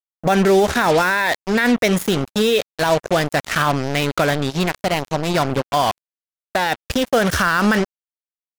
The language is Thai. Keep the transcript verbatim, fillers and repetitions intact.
บอลรู้ค่ะว่านั่นเป็นสิ่งที่เราควรจะทำในกรณีที่นักแสดงเขาไม่ยอมยกออกแต่พี่เฟิร์นคะมัน